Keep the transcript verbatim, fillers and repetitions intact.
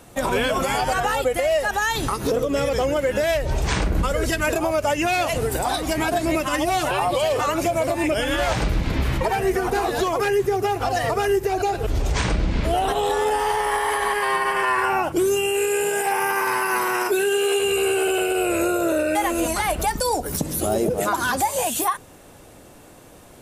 तेरे को मैं बताऊंगा बेटे, अरुण के मैटर में बताइयो, अरुण के मैटर में बताइयो, अरुण के मैटर में बताइयो। अबे नीचे उतर, अबे नीचे उतर, अबे नीचे उतर। अकेला है क्या तू? पागल है क्या?